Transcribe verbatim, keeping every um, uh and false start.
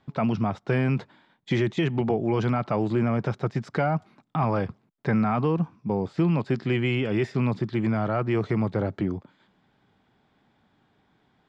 tam už má stent, čiže tiež bolo uložená tá uzlina metastatická, ale ten nádor bol silno citlivý a je silno citlivý na radiochemoterapiu.